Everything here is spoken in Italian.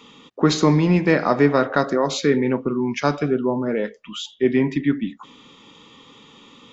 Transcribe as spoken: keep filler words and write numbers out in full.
Questo ominide aveva arcate ossee meno pronunciate dell'Homo erectus e denti più piccoli.